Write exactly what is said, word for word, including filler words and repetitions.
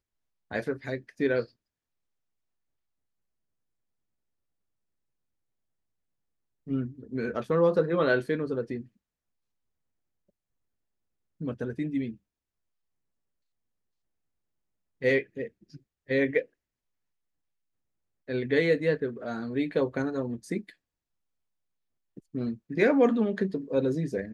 هيفرق في حاجات كتير قوي. مم. ألفين وأربعة وتلاتين ولا ألفين وتلاتين؟ امال تلاتين دي مين؟ هي هي هي ج- الجايه دي هتبقى امريكا وكندا والمكسيك. مم. دي برضو ممكن تبقى لذيذه يعني.